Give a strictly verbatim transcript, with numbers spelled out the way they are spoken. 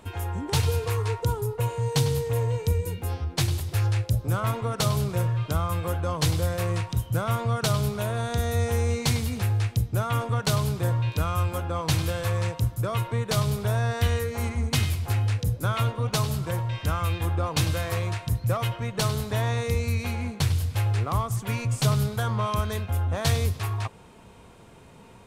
Now go down there, now go down there, now go down there, now go down there, now go down there, dopey down there, now go down there, now go down there, dopey down there. Last week Sunday morning, hey.